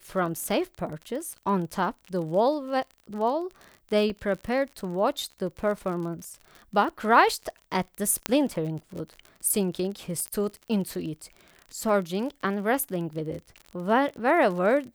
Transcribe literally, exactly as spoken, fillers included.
from safe perches on top the wall, wall they prepared to watch the performance. Buck rushed at the splintering wood, sinking his tooth into it, surging and wrestling with it. Where, wherever